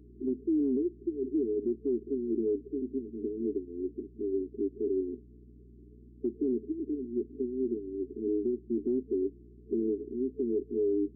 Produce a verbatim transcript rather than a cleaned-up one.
The thing this right here, this is called a compound diameter, which is going to put in. It's going to compound the side and this reducer is also a